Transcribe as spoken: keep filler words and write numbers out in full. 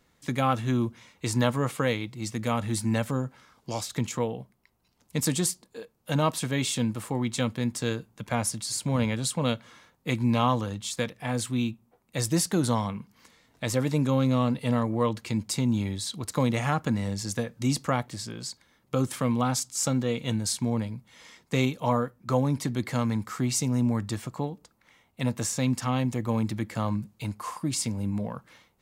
the God who is never afraid. He's the God who's never lost control. And so just an observation before we jump into the passage this morning, I just want to acknowledge that as we, as this goes on, as everything going on in our world continues, what's going to happen is, is that these practices, both from last Sunday and this morning, they are going to become increasingly more difficult, and at the same time, they're going to become increasingly more